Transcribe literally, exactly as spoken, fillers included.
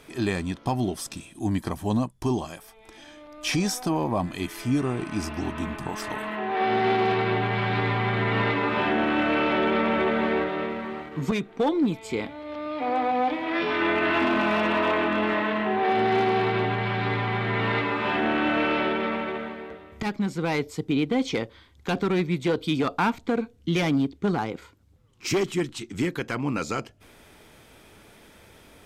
Леонид Павловский. У микрофона Пылаев. Чистого вам эфира из глубин прошлого. Вы помните? Так называется передача, которую ведет ее автор Леонид Пылаев. Четверть века тому назад